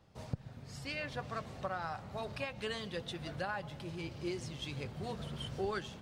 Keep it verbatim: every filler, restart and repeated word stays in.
Seja para qualquer grande atividade que re, exigir recursos, hoje